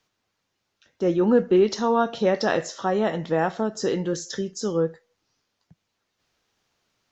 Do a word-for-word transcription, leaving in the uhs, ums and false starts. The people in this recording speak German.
Der junge Bildhauer kehrte als freier Entwerfer zur Industrie zurück.